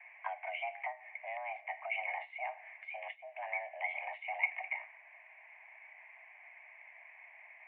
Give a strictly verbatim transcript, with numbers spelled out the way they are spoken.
El projecte no és de cogeneració, sinó simplement la generació elèctrica.